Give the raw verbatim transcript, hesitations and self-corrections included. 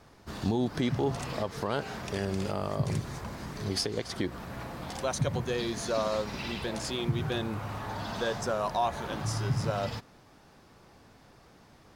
Move people up front, and um, we say execute. Last couple of days, uh, we've been seeing, we've been, that uh, offense is uh,